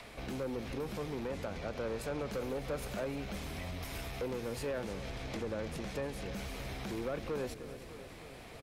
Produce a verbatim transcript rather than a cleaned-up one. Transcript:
donde el triunfo es mi meta. Atravesando tormentas hay en el océano de la existencia. Mi barco de